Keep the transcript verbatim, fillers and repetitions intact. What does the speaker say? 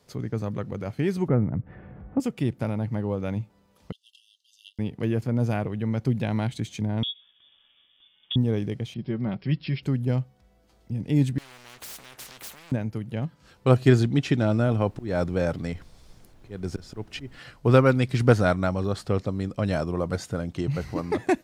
szólik az ablakba, de a Facebook az nem. Azok képtelenek megoldani. Vagy illetve ne záródjon, mert tudjál mást is csinálni. Ennyire idegesítőbb, mert a Twitch is tudja. Ilyen há bé ó nem tudja. Valaki kérdezi, mit csinálnál, ha a pulyád verni? Kérdezi ezt Robcsi. Oda mennék és bezárnám az asztalt, amin anyádról a mesztelen képek vannak.